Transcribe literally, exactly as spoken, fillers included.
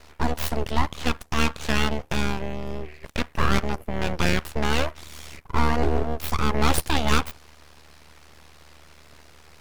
Und zum Glück hat er keinen ähm, Abgeordnetenmandat mehr und er möchte jetzt